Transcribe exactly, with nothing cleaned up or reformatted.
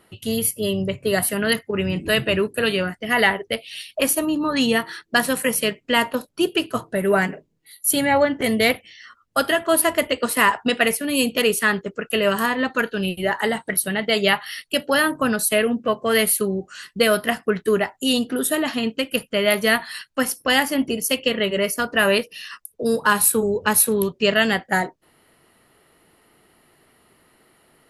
X investigación o descubrimiento de Perú que lo llevaste al arte, ese mismo día vas a ofrecer platos típicos peruanos. ¿Sí me hago entender? Otra cosa que te, o sea, me parece una idea interesante porque le vas a dar la oportunidad a las personas de allá que puedan conocer un poco de su, de otras culturas e incluso a la gente que esté de allá, pues pueda sentirse que regresa otra vez u- a su, a su tierra natal.